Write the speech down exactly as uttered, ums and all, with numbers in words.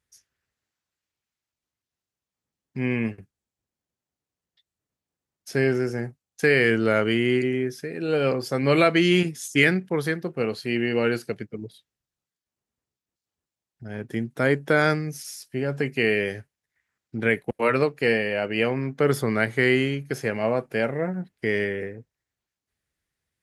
Mm, sí, sí, sí. Sí, la vi, sí, la- o sea, no la vi cien por ciento, pero sí vi varios capítulos. Eh, Teen Titans, fíjate que recuerdo que había un personaje ahí que se llamaba Terra, que